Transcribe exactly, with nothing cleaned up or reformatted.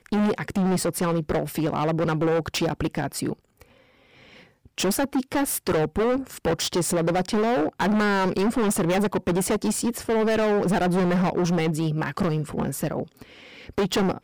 iný aktívny sociálny profil alebo na blog či aplikáciu. Čo sa týka stropu v počte sledovateľov, ak má influencer viac ako päťdesiat tisíc followerov, zaradzujeme ho už medzi makroinfluencerov. Pričom